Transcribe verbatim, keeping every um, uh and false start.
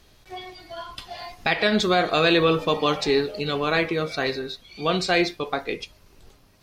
Patterns were available for purchase in a variety of sizes, one size per package.